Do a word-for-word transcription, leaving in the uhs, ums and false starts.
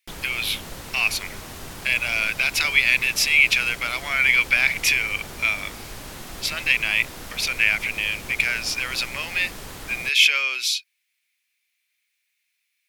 It was awesome. And uh, that's how we ended seeing each other, but I wanted to go back to uh, Sunday night or Sunday afternoon because there was a moment, and this shows